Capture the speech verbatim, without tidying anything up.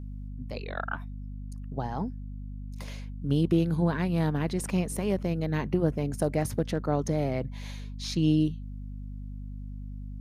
there. Well, me being who I am, I just can't say a thing and not do a thing. So guess what your girl did? She